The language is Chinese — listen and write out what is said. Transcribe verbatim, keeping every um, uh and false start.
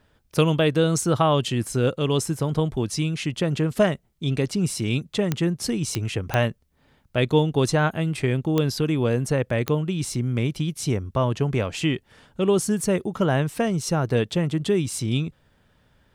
总统拜登四号指责俄罗斯总统普京是战争犯，应该进行战争罪行审判。白宫国家安全顾问苏利文在白宫例行媒体简报中表示，俄罗斯在乌克兰犯下的战争罪行